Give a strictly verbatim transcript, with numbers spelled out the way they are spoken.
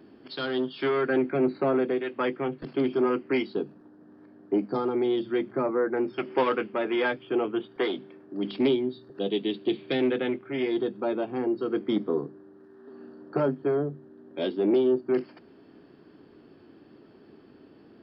These are ensured and consolidated by constitutional precept. The economy is recovered and supported by the action of the state, which means that it is defended and created by the hands of the people. Culture, as the means to